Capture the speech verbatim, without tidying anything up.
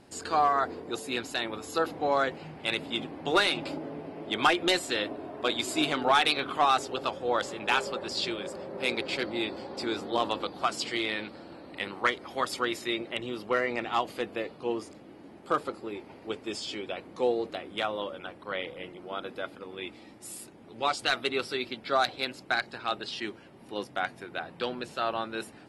This car, you'll see him standing with a surfboard, and if you blink, you might miss it, but you see him riding across with a horse, and that's what this shoe is, paying a tribute to his love of equestrian and ra horse racing. And he was wearing an outfit that goes perfectly with this shoe, that gold, that yellow, and that gray. And you want to definitely watch that video so you can draw hints back to how the shoe flows back to that. Don't miss out on this.